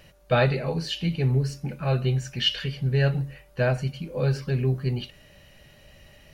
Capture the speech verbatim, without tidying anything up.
Beide Ausstiege mussten allerdings gestrichen werden, da sich die äußere Luke nicht